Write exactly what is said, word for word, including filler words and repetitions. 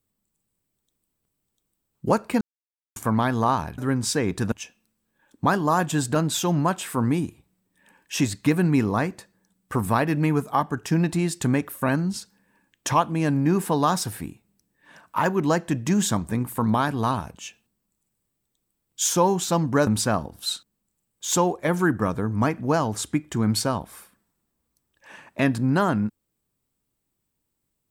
What can I for my lodge and say to the my lodge has done so much for me. She's given me light, provided me with opportunities to make friends, taught me a new philosophy. I would like to do something for my lodge. So some brethren themselves. So every brother might well speak to himself. And none